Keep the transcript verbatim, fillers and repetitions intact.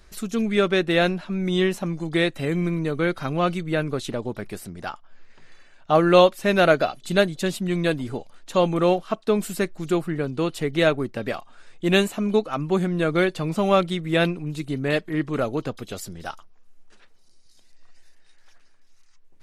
수중 위협에 대한 한미일 삼국의 대응 능력을 강화하기 위한 것이라고 밝혔습니다. 아울러 세 나라가 지난 이천십육 년 이후 처음으로 합동수색구조훈련도 재개하고 있다며 이는 삼국 안보협력을 정상화하기 위한 움직임의 일부라고 덧붙였습니다.